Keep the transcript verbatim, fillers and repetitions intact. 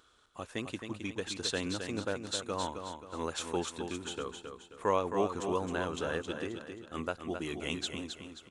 I think it would be best to say nothing about the scars, unless forced to do so, for I walk as well now as I ever did, and that will be against me.